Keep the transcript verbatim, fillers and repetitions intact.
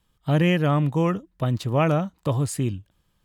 ᱟᱨᱮ Ramgarh Panchwara tehsil